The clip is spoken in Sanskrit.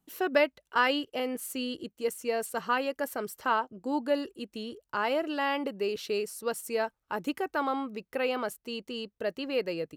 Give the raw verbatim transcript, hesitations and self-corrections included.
अल्फबेट् ऐ एन् सी इत्यस्य सहायकसंस्था गूगल् इति ऐर्लैण्ड् देशे स्वस्य अधिकतमं विक्रयमस्तीति प्रतिवेदयति।